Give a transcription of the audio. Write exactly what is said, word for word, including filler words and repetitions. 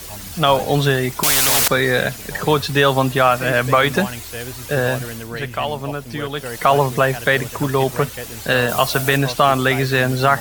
Nou, onze koeien lopen uh, het grootste deel van het jaar uh, buiten. Uh, ze kalven natuurlijk. Kalven blijven bij de koe lopen. Uh, als ze binnen staan liggen ze in de zak.